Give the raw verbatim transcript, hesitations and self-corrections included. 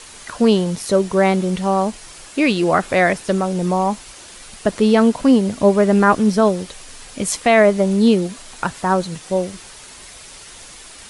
Queen, so grand and tall, here you are fairest among them all. But the young queen over the mountains old is fairer than you a thousandfold.